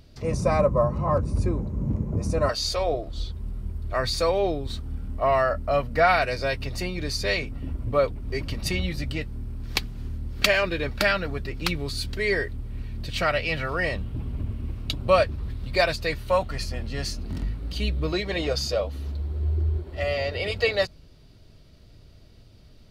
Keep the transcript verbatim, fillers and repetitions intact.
inside of our hearts too. It's in our souls. Our souls are of God, as I continue to say, but it continues to get pounded and pounded with the evil spirit to try to enter in. But you got to stay focused and just keep believing in yourself. And anything that's